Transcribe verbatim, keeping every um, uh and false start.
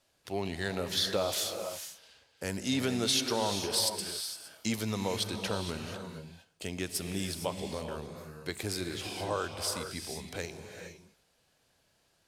But when you hear enough stuff, and even the strongest, even the most determined, can get some knees buckled under them, because it is hard to see people in pain.